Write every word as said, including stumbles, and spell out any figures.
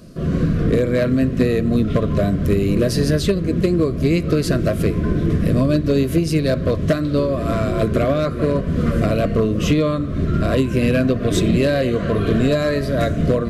Es realmente muy importante y la sensación que tengo es que esto es Santa Fe. En momentos difíciles apostando a, al trabajo, a la producción, a ir generando posibilidades y oportunidades, a coordinar